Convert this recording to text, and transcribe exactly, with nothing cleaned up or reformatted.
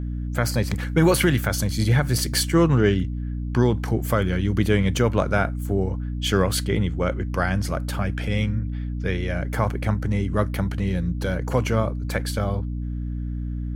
Fascinating. I mean, what's really fascinating is you have this extraordinary broad portfolio. You'll be doing a job like that for Swarovski, and you've worked with brands like Taiping, the uh, carpet company, rug company, and uh, Quadrat, the textile